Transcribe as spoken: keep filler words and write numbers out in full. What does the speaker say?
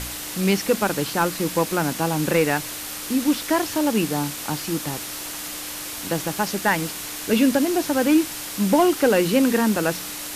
més que per deixar el seu poble natal enrere i buscar-se la vida a ciutat. Des de fa set anys, l'Ajuntament de Sabadell vol que la gent gran de les